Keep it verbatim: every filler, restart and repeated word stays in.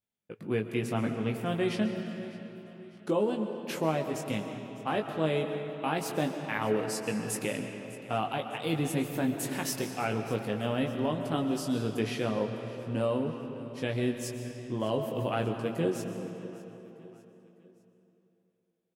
with the Islamic Relief Foundation. Go and try this game. I played, I spent hours in this game. Uh, I, it is a fantastic idle clicker. Now, long-time listeners of this show know Shahid's love of idle clickers.